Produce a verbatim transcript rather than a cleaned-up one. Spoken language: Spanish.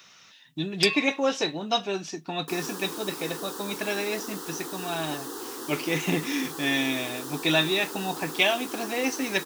Yo, yo quería jugar el segundo, pero como que en ese tiempo dejé de jugar con mi tres D S y empecé como a... Porque, eh, porque la había como hackeado mi tres D S y después